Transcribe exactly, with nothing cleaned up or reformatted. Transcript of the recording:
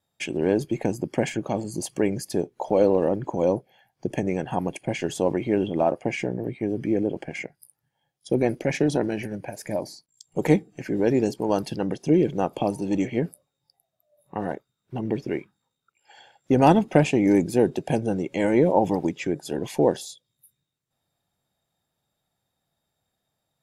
there is, because the pressure causes the springs to coil or uncoil depending on how much pressure. So over here there's a lot of pressure, and over here there'll be a little pressure. So again, pressures are measured in pascals. Okay, if you're ready, let's move on to number three. If not, pause the video here. Alright, number three. The amount of pressure you exert depends on the area over which you exert a force.